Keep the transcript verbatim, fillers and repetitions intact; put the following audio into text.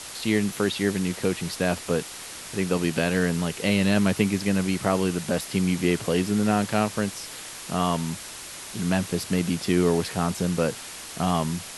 year, first year of a new coaching staff, but I think they'll be better. And like A and M, I think is going to be probably the best team U V A plays in the non-conference. Um, Memphis maybe too, or Wisconsin, but um,